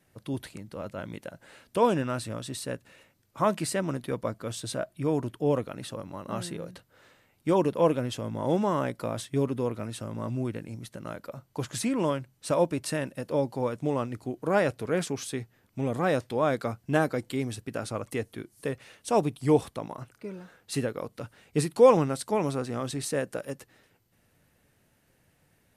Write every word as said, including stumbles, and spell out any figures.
tutkintoa tai mitään. Toinen asia on siis se, että hankki semmoinen työpaikka, jossa sä joudut organisoimaan mm. asioita. Joudut organisoimaan omaa aikaasi, joudut organisoimaan muiden ihmisten aikaa. Koska silloin sä opit sen, että ok, että mulla on niinku rajattu resurssi, mulla on rajattu aika, nämä kaikki ihmiset pitää saada tiettyä, te, sä opit johtamaan Kyllä. sitä kautta. Ja sitten kolmas, kolmas asia on siis se, että et,